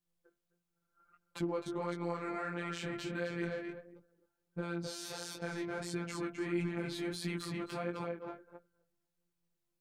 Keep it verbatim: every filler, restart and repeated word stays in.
to what's going on in our nation today, as any message would be, as you see from the title,